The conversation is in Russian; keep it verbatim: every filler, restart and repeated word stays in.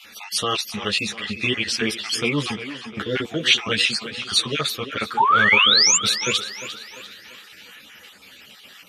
царством Российской империи, Советским Союзом, говорю в общем российское государство как э, государство.